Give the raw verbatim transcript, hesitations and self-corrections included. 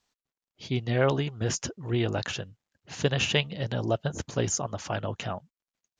He narrowly missed re-election, finishing in eleventh place on the final count.